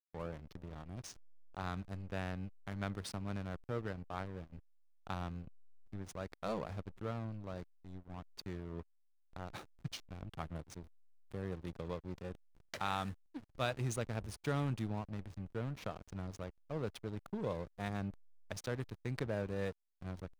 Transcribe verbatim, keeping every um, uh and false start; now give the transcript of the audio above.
boring, to be honest. Um, and then I remember someone in our program, Byron, um, he was like, oh, I have a drone, like, do you want to, uh, now I'm talking about this, is very illegal what we did. Um, but he's like, I have this drone, do you want maybe some drone shots? And I was like, oh, that's really cool. And I started to think about it, and I was like,